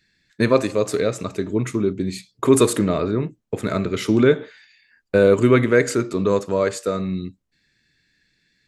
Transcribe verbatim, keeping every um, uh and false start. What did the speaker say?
Nee, warte, ich war zuerst nach der Grundschule, bin ich kurz aufs Gymnasium, auf eine andere Schule, äh, rüber gewechselt und dort war ich dann